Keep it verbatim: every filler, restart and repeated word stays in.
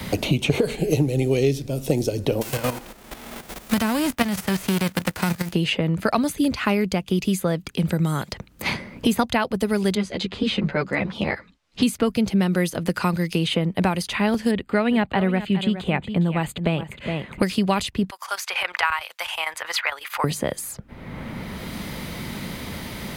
a teacher in many ways about things I don't know. Madawi has been associated with the congregation for almost the entire decade he's lived in Vermont. He's helped out with the religious education program here. He's spoken to members of the congregation about his childhood growing up at a refugee camp in the West Bank, where he watched people close to him die at the hands of Israeli forces.